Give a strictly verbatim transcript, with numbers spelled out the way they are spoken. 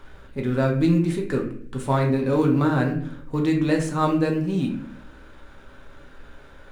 It would have been difficult to find an old man who did less harm than he.